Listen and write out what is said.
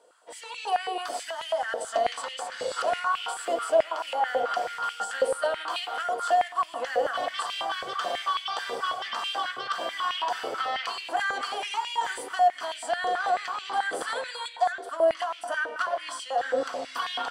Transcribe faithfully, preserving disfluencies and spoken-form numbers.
Zapali się